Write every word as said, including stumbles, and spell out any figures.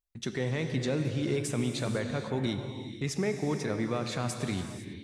चुके हैं कि जल्द ही एक समीक्षा बैठक होगी। इसमें कोच रविवार शास्त्री